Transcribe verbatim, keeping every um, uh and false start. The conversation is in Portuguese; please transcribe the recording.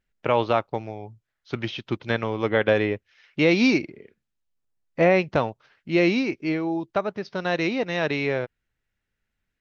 para usar como substituto, né, no lugar da areia. E aí, é, então, e aí eu tava testando a areia, né, areia